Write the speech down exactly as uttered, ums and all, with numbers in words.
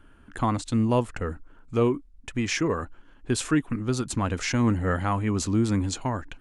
Coniston loved her, though, to be sure, his frequent visits might have shown her how he was losing his heart.